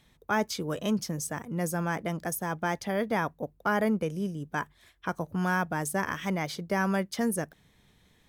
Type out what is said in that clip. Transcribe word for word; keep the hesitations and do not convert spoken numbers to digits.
ƙwacewa 'yancinsa na zama ɗan ƙasa ba tare da ƙwaƙƙwaran dalili ba, haka kuma ba za a hana shi damar canza